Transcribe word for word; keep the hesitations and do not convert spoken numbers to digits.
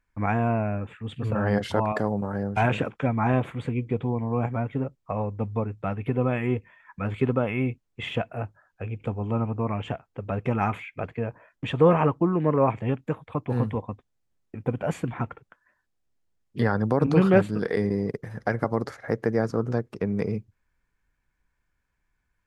معايا فلوس مثلا معايا اه، شبكة ومعايا مش معايا عارف. شبكه، معايا فلوس اجيب جاتوه وانا رايح، معايا كده اه اتدبرت. بعد كده بقى ايه؟ بعد كده بقى ايه؟ الشقه. اجيب، طب والله انا بدور على شقه، طب بعد كده العفش، بعد كده. مش هدور على كله مره واحده، هي بتاخد خطوه مم. خطوه خطوه. انت بتقسم حاجتك. يعني برضو المهم يا اسطى. خل إيه، ارجع برضو في الحتة دي، عايز اقول لك ان ايه،